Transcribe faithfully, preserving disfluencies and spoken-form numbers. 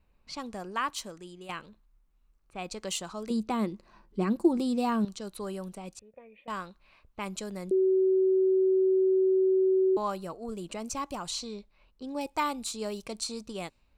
上的拉扯力量。在这个时候立蛋，两股力量就作用在鸡蛋上，蛋就能。或有物理专家表示，因为蛋只有一个支点，